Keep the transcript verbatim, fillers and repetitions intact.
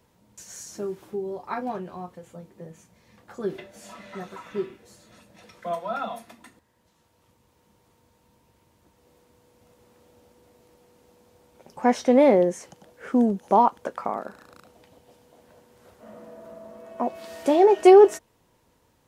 So cool. I want an office like this. Clues. Never clues. Well, well. Question is, who bought the car? Oh, damn it, dudes!